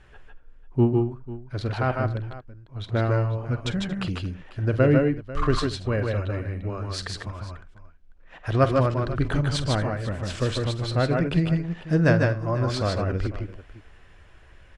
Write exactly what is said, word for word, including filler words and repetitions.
who, as it happened, was now a turnkey in the very prison where Fernand was confined, had left London to become a spy of France, first on the side of the king, and then on the side of the people.